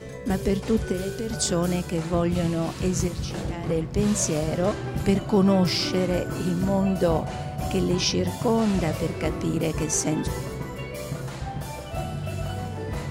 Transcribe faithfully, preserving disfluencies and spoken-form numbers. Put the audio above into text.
ma per tutte le persone che vogliono esercitare il pensiero, per conoscere il mondo che le circonda, per capire che senso